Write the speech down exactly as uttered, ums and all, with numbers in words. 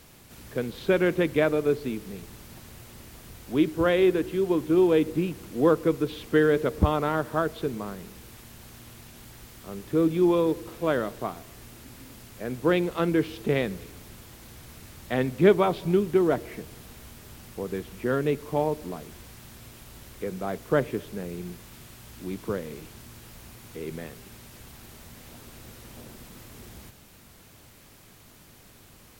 consider together this evening. We pray that you will do a deep work of the Spirit upon our hearts and minds until you will clarify and bring understanding and give us new direction for this journey called life. In thy precious name we pray. Amen.